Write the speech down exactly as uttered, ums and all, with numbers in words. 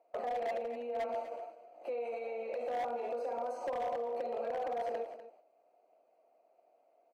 La idea que el tratamiento sea más corto, que el número de operaciones